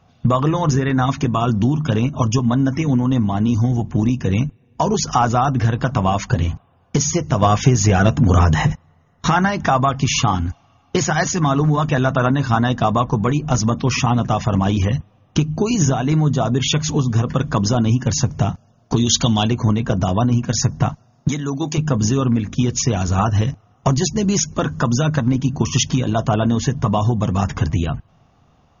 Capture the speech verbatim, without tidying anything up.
बगलों और ज़ेरे नाफ के बाल दूर करें और जो मन्नतें उन्होंने मानी हों वो पूरी करें और उस आजाद घर का तवाफ करें। इससे तवाफ़े ज़ियारत मुराद है। खाना काबा की शान। इस आयत से मालूम हुआ कि अल्लाह ताला ने खाना काबा को बड़ी अज़मत और शान अता फरमाई है कि कोई जालिम और जाबिर शख्स उस घर पर कब्जा नहीं कर सकता, कोई उसका मालिक होने का दावा नहीं कर सकता। ये लोगों के कब्जे और मिल्कियत से आजाद है और जिसने भी इस पर कब्जा करने की कोशिश की अल्लाह ताला ने उसे तबाह बर्बाद कर दिया।